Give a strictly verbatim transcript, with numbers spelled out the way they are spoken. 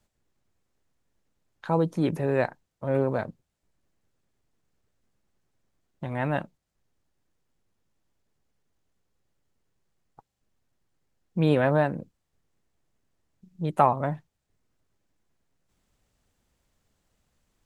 เข้าไปจีบเธออ่ะเออแบบอย่างนั้นอ่ะมีอีกไหมเพื่อนมีต่อไหม